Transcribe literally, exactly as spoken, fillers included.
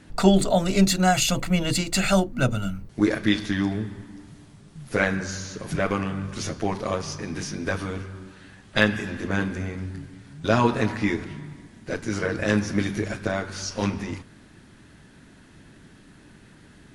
called on the international community to help Lebanon. We appeal to you, friends of Lebanon, to support us in this endeavor and in demanding loud and clear that Israel ends military attacks on the